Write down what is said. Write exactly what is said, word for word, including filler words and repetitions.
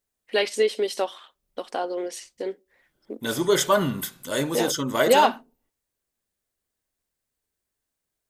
Vielleicht sehe ich mich doch, doch da so ein bisschen. Na, super spannend. Ja, ich muss jetzt Ja, schon weiter. ja,